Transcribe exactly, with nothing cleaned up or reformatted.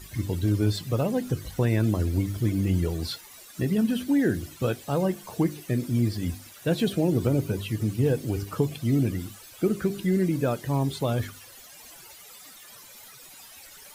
people do this, but I like to plan my weekly meals. Maybe I'm just weird, but I like quick and easy. That's just one of the benefits you can get with CookUnity. Go to cookunity dot com slash